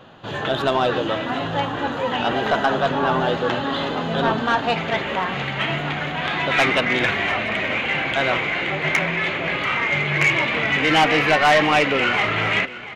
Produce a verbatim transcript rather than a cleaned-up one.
Ano sila mga idol? Ang tatangkad nila mga idol. Ano? Mag-express lang. Tatangkad nila. Ano? Hindi natin sila kaya mga idol.